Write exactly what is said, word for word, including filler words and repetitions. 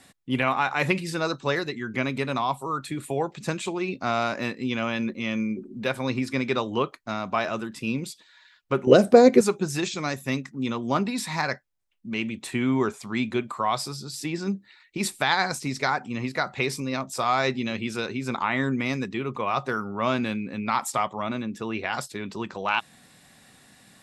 you know, I, I think he's another player that you're going to get an offer or two for potentially, uh, and, you know, and, and definitely he's going to get a look uh, by other teams. But left back is a position, I think, you know, Lundy's had a, maybe two or three good crosses this season. He's fast. He's got, you know, he's got pace on the outside. You know, he's a, he's an Iron Man. The dude will go out there and run and, and not stop running until he has to, until he collapses.